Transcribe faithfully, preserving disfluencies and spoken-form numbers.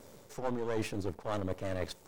formulations of quantum mechanics